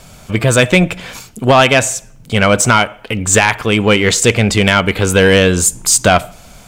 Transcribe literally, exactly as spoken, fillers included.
Because I think, well, I guess, you know, it's not exactly what you're sticking to now because there is stuff